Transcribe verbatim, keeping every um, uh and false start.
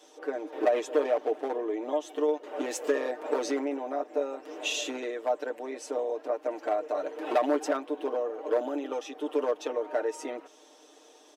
când la istoria poporului nostru este o zi minunată și va trebui să o tratăm ca atare. La mulți ani tuturor românilor și tuturor celor care simt